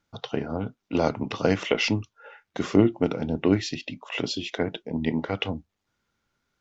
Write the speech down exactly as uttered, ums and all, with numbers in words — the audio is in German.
Material lagen drei Flaschen, gefüllt mit einer durchsichtigen Flüssigkeit, in dem Karton.